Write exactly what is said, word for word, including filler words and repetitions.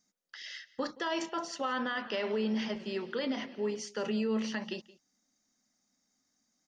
Bwdhaeth Botswana gewyn heddiw Glyn Ebwy, storiwr Llangeitho.